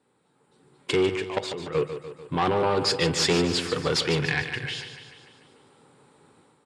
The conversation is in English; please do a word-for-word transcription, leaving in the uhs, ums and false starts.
Gage also wrote monologues and scenes for lesbian actors.